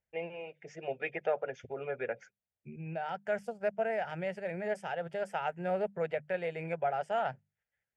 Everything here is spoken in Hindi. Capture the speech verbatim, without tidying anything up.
नहीं, किसी मूवी की तो अपन स्कूल में भी रख सकते। ना कर सकते, पर हमें ऐसे करेंगे जैसे सारे बच्चे का साथ में हो तो प्रोजेक्टर ले लेंगे बड़ा सा।